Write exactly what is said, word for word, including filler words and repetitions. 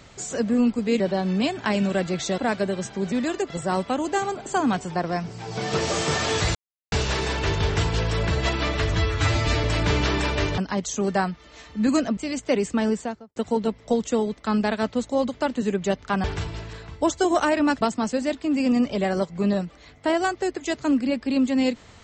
Бүгүнкү берүүдан мен Айнура Жекше Прагадагы студиялөрдө Алып баруудамын. Саламатсыздарбы? Айтышууда. Бүгүн активисттер Исмаил Исаковду колдоп кол чогулткандарга тоскоолдуктар түзүлүп жатканы. Оштогу айрым басма сөз эркиндигинин эл аралык күнү. Таиландда өтүп жаткан Грек Рим жана